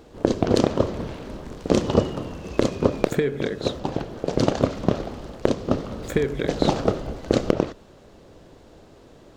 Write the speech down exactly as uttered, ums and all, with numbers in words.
Faplex, Faplex.